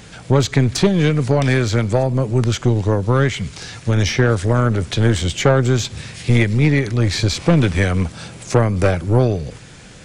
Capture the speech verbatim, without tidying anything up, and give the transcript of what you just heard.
was contingent upon his involvement with the school corporation. When the sheriff learned of Tenusa's charges, he immediately suspended him from that role.